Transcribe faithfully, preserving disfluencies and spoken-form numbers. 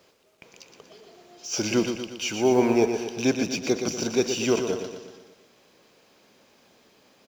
Салют, чего вы мне лепите, как подстригать Йорка?